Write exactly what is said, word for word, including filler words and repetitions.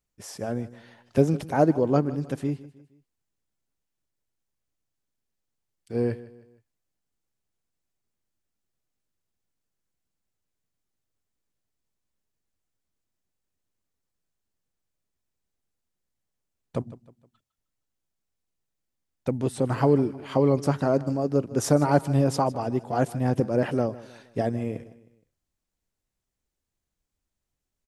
بس يعني انت لازم تتعالج والله باللي انت فيه. ايه؟ طب طب بص، انا حاول حاول انصحك على قد ما اقدر، بس انا عارف ان هي صعبة عليك، وعارف ان هي هتبقى رحلة يعني.